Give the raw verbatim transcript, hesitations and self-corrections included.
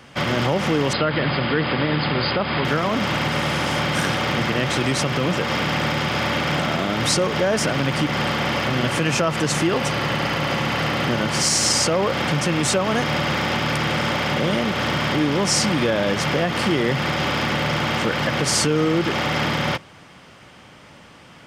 And hopefully we'll start getting some great demands for the stuff we're growing. We can actually do something with it. Um, so guys, I'm gonna keep, I'm gonna finish off this field. I'm gonna sow it, continue sowing it. And we will see you guys back here for episode